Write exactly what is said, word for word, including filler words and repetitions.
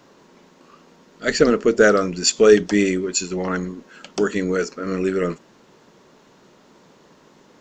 Actually, I'm going to put that on display B, which is the one I'm working with. I'm going to leave it on